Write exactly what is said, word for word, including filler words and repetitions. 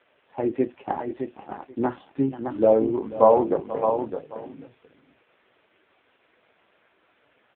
hated cat, hated cat, nasty, nasty, low, vulgar, vulgar, vulgar.